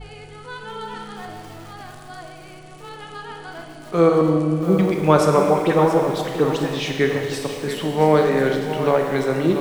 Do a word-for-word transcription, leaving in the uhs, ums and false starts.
Euh, oui, oui, moi ça m'a manqué énormément parce que comme je t'ai dit, je suis quelqu'un qui sortait souvent et euh, j'étais toujours avec mes amis.